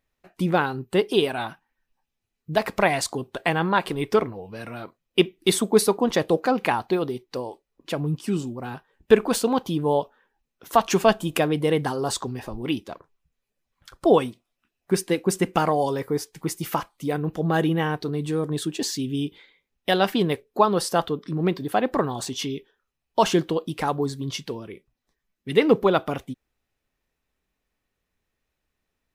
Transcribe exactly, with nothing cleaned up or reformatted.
attivante era Dak Prescott è una macchina di turnover, e, e su questo concetto ho calcato e ho detto, diciamo in chiusura, per questo motivo faccio fatica a vedere Dallas come favorita. Poi queste, queste parole, questi, questi fatti hanno un po' marinato nei giorni successivi e alla fine, quando è stato il momento di fare pronostici, ho scelto i Cowboys vincitori. Vedendo poi la partita,